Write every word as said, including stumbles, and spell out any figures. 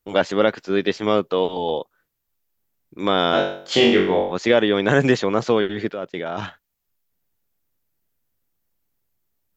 がしばらく続いてしまうと、まあ、賃料を欲しがるようになるんでしょうな、そういう人たちが。